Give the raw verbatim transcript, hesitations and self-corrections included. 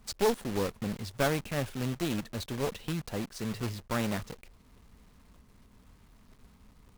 skillful workman is very careful indeed as to what he takes into his brain attic.